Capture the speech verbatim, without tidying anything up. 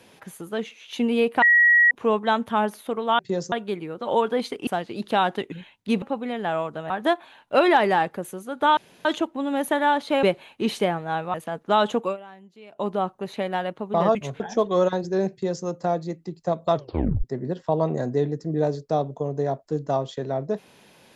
Kısızda şimdi Y K problem tarzı sorular Piyasa. geliyordu. Orada işte sadece iki artı gibi yapabilirler orada vardı. Öyle alakasızdı. Daha, daha çok bunu mesela şey işleyenler var. Mesela daha çok öğrenci odaklı şeyler yapabilir. Daha çok, çok öğrencilerin piyasada tercih ettiği kitaplar gidebilir falan. Yani devletin birazcık daha bu konuda yaptığı daha şeylerde